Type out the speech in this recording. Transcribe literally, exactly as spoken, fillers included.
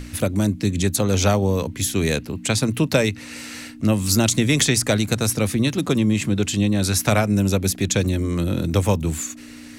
fragmenty, gdzie co leżało, opisuje. Czasem tutaj no, w znacznie większej skali katastrofy nie tylko nie mieliśmy do czynienia ze starannym zabezpieczeniem dowodów